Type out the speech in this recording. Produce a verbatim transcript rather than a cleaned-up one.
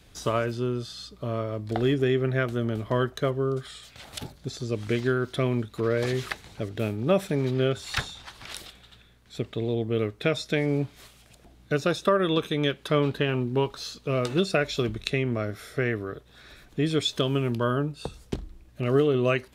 sizes. Uh, I believe they even have them in hardcovers. This is a bigger toned gray. I've done nothing in this except a little bit of testing. As I started looking at tone tan books, uh, this actually became my favorite. These are Stillman and Birns, and I really like